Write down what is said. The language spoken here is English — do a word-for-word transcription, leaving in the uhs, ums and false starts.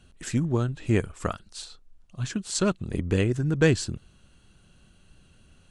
If you weren't here, Franz, I should certainly bathe in the basin.